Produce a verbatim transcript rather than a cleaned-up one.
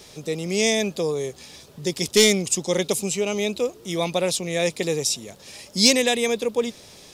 Mantenimiento, de, de que esté en su correcto funcionamiento y van para las unidades que les decía. Y en el área metropolitana